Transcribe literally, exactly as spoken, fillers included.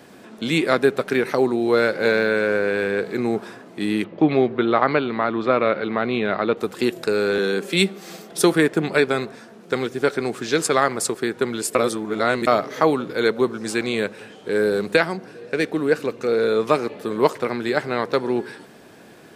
لإعداد تقرير حوله أنه يقوموا بالعمل مع الوزارة المعنية على التدقيق فيه. سوف يتم أيضا تم الاتفاق أنه في الجلسة العامة سوف يتم الاسترسال العام حول الأبواب الميزانية متاعهم. هذا كله يخلق ضغط الوقت رغم اللي احنا نعتبره